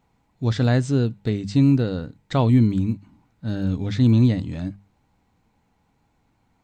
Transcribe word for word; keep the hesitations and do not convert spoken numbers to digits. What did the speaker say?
我是来自北京的赵运明，呃，我是一名演员。